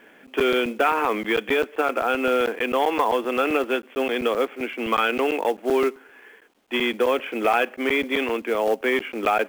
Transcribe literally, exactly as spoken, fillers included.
Da haben wir derzeit eine enorme Auseinandersetzung in der öffentlichen Meinung, obwohl die deutschen Leitmedien und die europäischen Leitmedien